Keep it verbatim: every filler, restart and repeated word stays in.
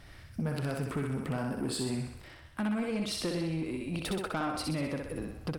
mental health improvement plan that we're seeing. And I'm really interested in, you, you talk about, you know, the, the